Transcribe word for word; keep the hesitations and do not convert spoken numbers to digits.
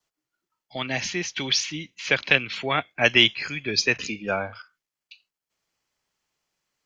On assiste aussi certaines fois à des crues de cette rivière.